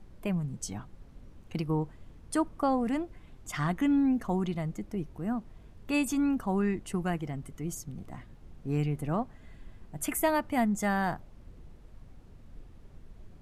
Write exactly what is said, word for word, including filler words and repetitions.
때문이지요. 그리고 쪽거울은 작은 거울이란 뜻도 있고요. 깨진 거울 조각이란 뜻도 있습니다. 예를 들어 책상 앞에 앉아